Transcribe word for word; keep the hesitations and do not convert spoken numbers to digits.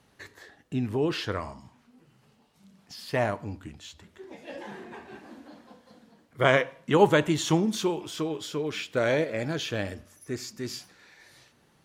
in Waschraum. Sehr ungünstig. Weil, ja, weil die Sonne so, so, so steil einerscheint. Das, das,